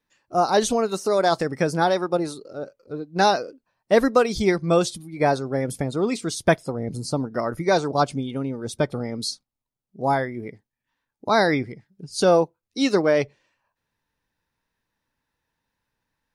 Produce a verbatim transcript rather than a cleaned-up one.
Uh, I just wanted to throw it out there because not everybody's, uh, not everybody here, most of you guys are Rams fans, or at least respect the Rams in some regard. If you guys are watching me, you don't even respect the Rams. Why are you here? Why are you here? So either way,